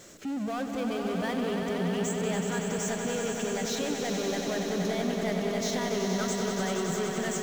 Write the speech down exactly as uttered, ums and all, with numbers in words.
Più volte nelle varie interviste ha fatto sapere che la scelta della quartogenita di lasciare il nostro paese